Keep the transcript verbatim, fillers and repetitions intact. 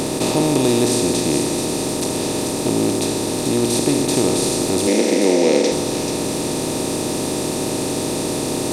humbly listen to you, and you would speak to us as we look at your word.